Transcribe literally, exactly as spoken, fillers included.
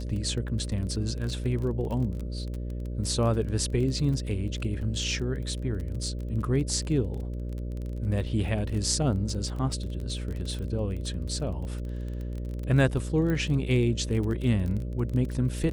these circumstances as favorable omens, and saw that Vespasian's age gave him sure experience and great skill, and that he had his sons as hostages for his fidelity to himself, and that the flourishing age they were in would make them fit